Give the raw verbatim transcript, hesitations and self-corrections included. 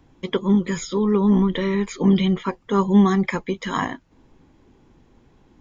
Erweiterung des Solow-Modells um den Faktor Humankapital.